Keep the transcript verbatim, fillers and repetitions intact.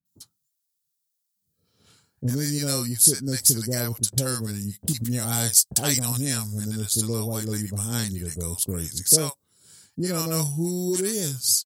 And then, you know, you're sitting next to the guy with the turban and you're keeping your eyes tight on him. And then there's the little white lady behind you that goes crazy. So you don't know who it is.